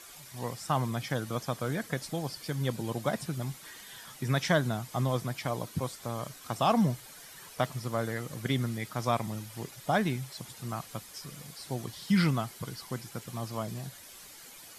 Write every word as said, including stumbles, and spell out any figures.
в самом начале двадцатого века это слово совсем не было ругательным. Изначально оно означало просто казарму, так называли временные казармы в Италии. Собственно, от слова «хижина» происходит это название.